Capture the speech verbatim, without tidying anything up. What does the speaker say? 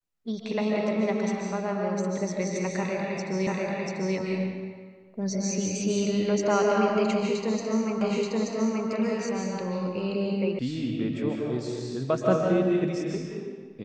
y que la gente termina casi que pagando hasta tres veces la carrera que estudió, carrera que estudió. Entonces, sí, sí, lo estaba también, de hecho, justo en este momento, justo en este momento revisando el paper. Sí, de hecho es, es bastante triste